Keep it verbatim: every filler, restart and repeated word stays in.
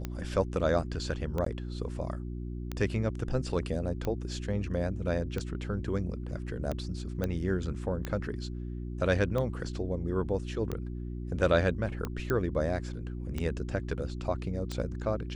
I felt that I ought to set him right, so far. Taking up the pencil again, I told this strange man that I had just returned to England after an absence of many years in foreign countries, that I had known Crystal when we were both children, and that I had met her purely by accident when he had detected us talking outside the cottage.